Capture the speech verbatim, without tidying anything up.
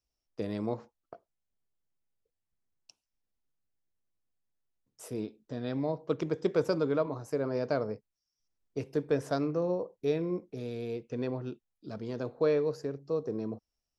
Tenemos, sí, tenemos, porque estoy pensando que lo vamos a hacer a media tarde. Estoy pensando en, eh, tenemos la piñata en juego, ¿cierto? Tenemos